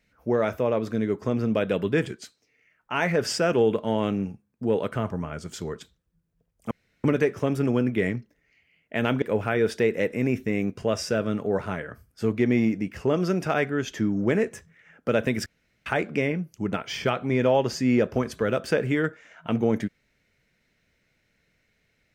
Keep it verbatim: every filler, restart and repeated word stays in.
where I thought I was going to go Clemson by double digits. I have settled on, well, a compromise of sorts. I'm going to take Clemson to win the game, and I'm going to Ohio State at anything plus seven or higher. So give me the Clemson Tigers to win it, but I think it's a tight game. Would not shock me at all to see a point spread upset here. I'm going to